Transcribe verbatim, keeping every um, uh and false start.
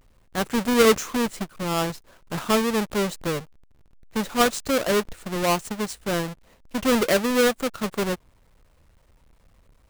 After the old truths, he cries, I hungered and thirsted. His heart still ached for the loss of his friend. He turned everywhere for comfort.